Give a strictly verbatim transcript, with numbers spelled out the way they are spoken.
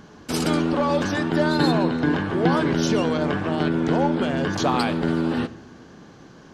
Who throws it down? Juancho Hernan Gomez side.